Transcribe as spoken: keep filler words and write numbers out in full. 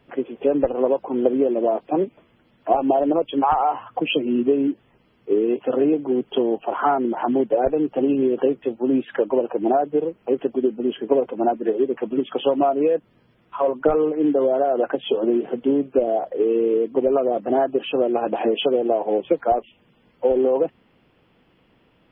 September laba kun labiyo labaatan maalinimo Jimco ah ku shahiiday Sarreeye Guuto Farxaan Maxamuud Aadan taliyihii qaybta booliiska gobolka Banaadir qaybta guud ee booliiska gobolka Banaadir ee ciidanka booliiska Soomaaliyeed howlgal in dhawaalaha ka socday xuduudda ee gobolada Banaadir Shabeellaha Dhexe Shabeellaha Hoose kaas oo looga